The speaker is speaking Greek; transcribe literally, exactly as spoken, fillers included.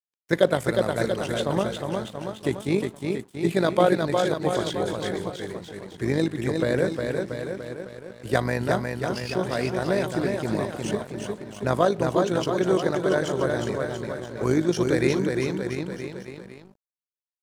Δεν κατάφερε να βγάλει το ζέσταμα και εκεί είχε να πάρει την εξής απόφαση. Επειδή είναι λυπητή ο Πέρες, για μένα, σωστό θα ήταν, αυτή η δική μου άποψη, να βάλει τον Κότσιρα στο κέντρο και να περάσει στο Βαγιανίδη. Ο ίδιος ο Τερίμ